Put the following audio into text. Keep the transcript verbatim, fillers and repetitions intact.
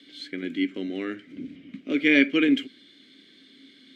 Just gonna depot more. Okay, I put in...